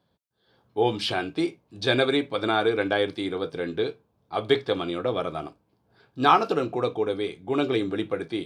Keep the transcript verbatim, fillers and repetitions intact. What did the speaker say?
ஓம் சாந்தி. ஜனவரி பதினாறு ரெண்டாயிரத்தி இருபத்தி ரெண்டு. அவ்யக்த மணியோட வரதானம். ஞானத்துடன் கூட கூடவே குணங்களையும் வெளிப்படுத்தி